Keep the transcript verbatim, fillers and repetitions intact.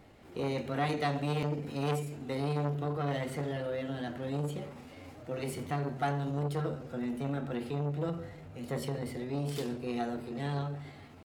Eh, por ahí también es venir un poco a agradecerle al gobierno de la provincia, porque se está ocupando mucho con el tema, por ejemplo, estación de servicio, lo que es adoquinado,